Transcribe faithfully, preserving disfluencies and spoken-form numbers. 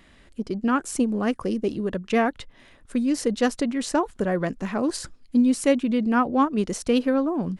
It did not seem likely that you would object, for you suggested yourself that I rent the house, and you said you did not want me to stay here alone.